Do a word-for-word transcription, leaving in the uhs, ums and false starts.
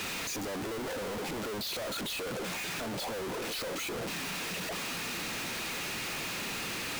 This is Evelyn from Great Staffordshire and Hull, Shropshire.